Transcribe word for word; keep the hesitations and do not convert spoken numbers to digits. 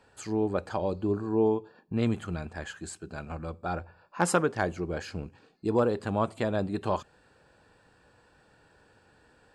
رو و تعادل رو نمیتونن تشخیص بدن. حالا بر حسب تجربهشون یه بار اعتماد کردن دیگه تا